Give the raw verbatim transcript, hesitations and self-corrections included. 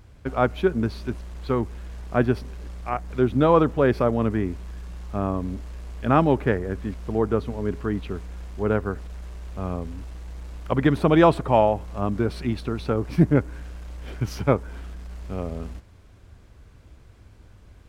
I shouldn't. This, it's, so I just, I, there's no other place I want to be. Um, and I'm okay if the Lord doesn't want me to preach or whatever. Um, I'll be giving somebody else a call um, this Easter. So, so uh,